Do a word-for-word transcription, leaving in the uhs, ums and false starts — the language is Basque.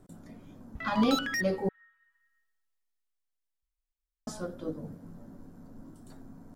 Anek leku garrantzitsua sortu du.